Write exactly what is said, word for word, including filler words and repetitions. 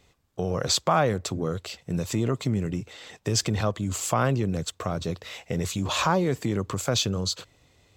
or aspire to work in the theater community, this can help you find your next project. And if you hire theater professionals,